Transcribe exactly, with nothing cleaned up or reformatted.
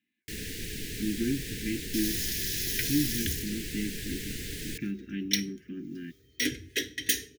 I'm going to hate you. You have no day pleasure, because I never found night.